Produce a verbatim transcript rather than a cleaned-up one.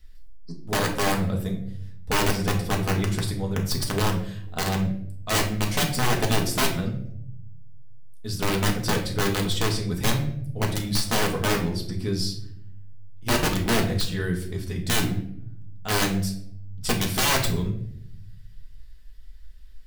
one, I think Paul has identified a very interesting one there at six to one. Um, I'm trying to make the next statement. Is there an appetite to go novice chasing with him, or do you start for hurdles? Because he'll probably win next year if, if they do. And to be fair to him,